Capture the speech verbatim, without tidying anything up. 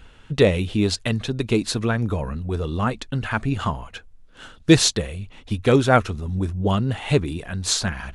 Day he has entered the gates of Langoran with a light and happy heart. This day he goes out of them with one heavy and sad